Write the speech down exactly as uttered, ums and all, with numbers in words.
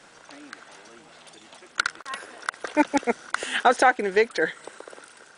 I was talking to Victor.